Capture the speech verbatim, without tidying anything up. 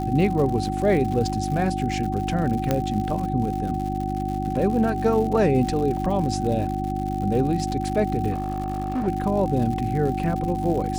The Negro was afraid lest his master should return and catch him talking with them, but they would not go away until he had promised that, when they least expected it, he would call them to hear a capital voice,